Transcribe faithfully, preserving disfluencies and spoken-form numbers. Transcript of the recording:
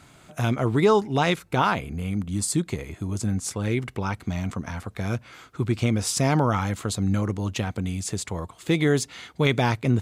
Um, a real-life guy named Yusuke, who was an enslaved black man from Africa who became a samurai for some notable Japanese historical figures way back in the